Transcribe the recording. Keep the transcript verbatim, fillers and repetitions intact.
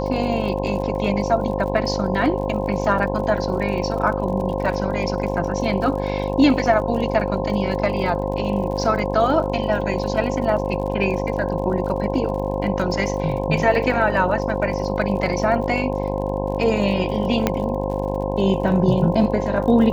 que, eh, que tienes ahorita personal, empezar a contar sobre eso, a comunicar sobre eso que estás haciendo y empezar a publicar contenido de calidad, en, sobre todo en las redes sociales en las que crees que está tu público objetivo. Entonces, esa es la que me hablabas, me parece súper interesante. Eh, LinkedIn, y también empezar a publicar